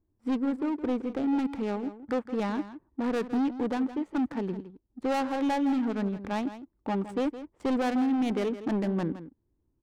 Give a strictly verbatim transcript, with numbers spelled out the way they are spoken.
जिगुजौ ब्रैजिदाइन मायथाइयाव रफिया भारतनि उदांस्रि सानखालि जवाहरलाल नेहरूनिफ्राय गंसे सिलभारनि मेडेल मोनदोंमोन।